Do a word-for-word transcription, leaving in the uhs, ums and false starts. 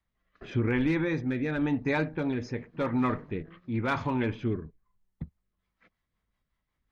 Su relieve es medianamente alto en el sector norte y bajo en el sur.